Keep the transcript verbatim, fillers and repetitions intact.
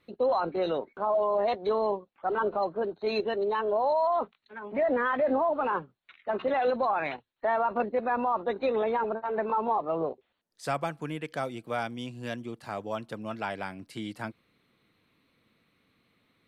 ตัวอันเดียวเขาเฮ็ดอยู่กำลังเขาขึ้นซีขึ้นยังโอ้เดือนห้าเดือนหกป่ะนะจังสิแล้วหรือบ่เนี่ยแต่ว่าเพิ่นสิมามอบจริงๆแล้วยังบ่ทันได้มามอบแล้วลูกชาวบ้านผู้นี้ได้กล่าวอีกว่ามีเฮือนอยู่ถาวรจำนวนหลายหลังที่ทาง